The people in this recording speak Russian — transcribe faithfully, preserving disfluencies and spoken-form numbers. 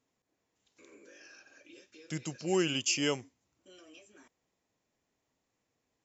ты тупой или чем